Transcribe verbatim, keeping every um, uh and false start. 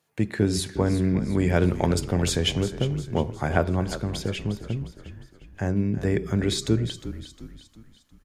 Because when we had an honest conversation with them, well, I had an honest conversation with them, and they understood